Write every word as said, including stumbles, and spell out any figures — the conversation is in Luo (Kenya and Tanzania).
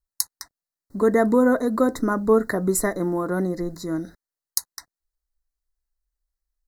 Godaboro e got mabor kabisa e Muhoroni Region.